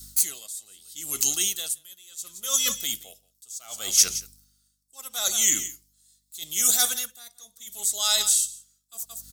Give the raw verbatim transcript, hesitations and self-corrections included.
miraculously, he would lead as many as a million people to salvation. What about you? Can you have an impact on people's lives? Of